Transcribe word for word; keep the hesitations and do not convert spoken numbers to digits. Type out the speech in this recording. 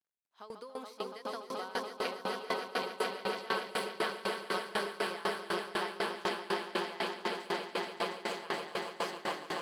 ꯍꯧꯗꯣꯡꯁꯤꯡꯗ ꯇꯧꯕ